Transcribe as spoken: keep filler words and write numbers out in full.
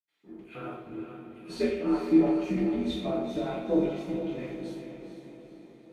Sempre the opportunities, but uh, probably just not